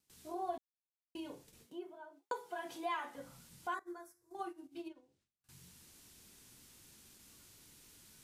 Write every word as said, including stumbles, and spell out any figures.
Бил и врагов проклятых под Москвою бил.